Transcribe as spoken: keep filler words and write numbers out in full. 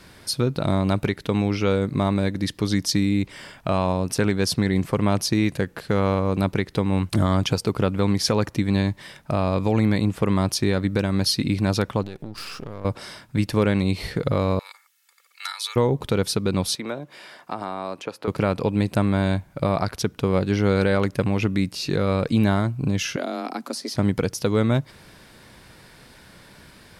svet a napriek tomu, že máme k dispozícii celý vesmír informácií, tak napriek tomu častokrát veľmi selektívne volíme informácie a vyberáme si ich na základe už vytvorených názorov, ktoré v sebe nosíme a častokrát odmietame akceptovať, že realita môže byť iná, než ako si sami predstavujeme.